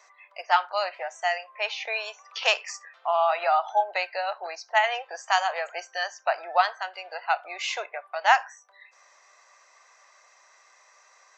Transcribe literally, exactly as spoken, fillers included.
Example, if you're selling pastries, cakes, or you're a home baker who is planning to start up your business but you want something to help you shoot your products.